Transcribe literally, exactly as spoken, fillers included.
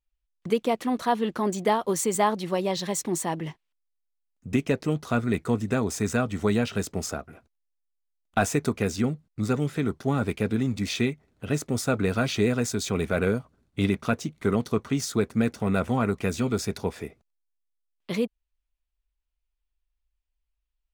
Decathlon Travel candidat au César du voyage responsable. Decathlon Travel est candidat au César du voyage responsable. À cette occasion, nous avons fait le point avec Adeline Duché, responsable R H et R S E sur les valeurs et les pratiques que l'entreprise souhaite mettre en avant à l'occasion de ces trophées. Ré